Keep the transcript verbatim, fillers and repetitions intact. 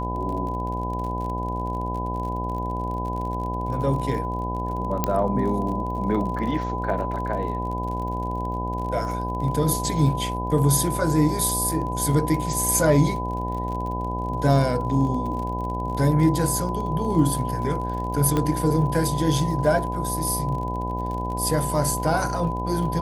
Mandar o quê? Eu vou mandar o meu, o meu grifo, cara, atacar ele. Tá, então é o seguinte, para você fazer isso, você vai ter que sair da, do, da imediação do, do urso, entendeu? Então você vai ter que fazer um teste de agilidade para você se, se afastar ao mesmo tempo